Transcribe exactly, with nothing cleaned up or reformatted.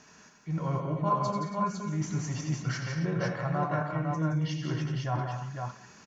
In Europa zumindest ließen sich die Bestände der Kanadakelche nicht durch die Jagd